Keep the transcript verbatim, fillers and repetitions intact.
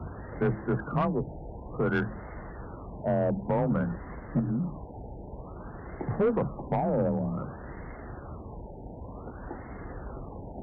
This this cargo critter, uh, Bowman, mm-hmm. pulled a fire alarm.